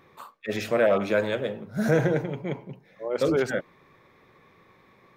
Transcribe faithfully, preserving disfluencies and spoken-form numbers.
Ježišmarja, už ani nevím. No, jestli, jestli,